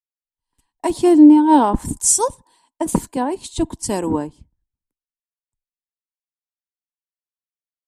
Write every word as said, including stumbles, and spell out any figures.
Akal-nni iɣef teṭṭseḍ ad t-fkeɣ i kečč akked tarwa-k.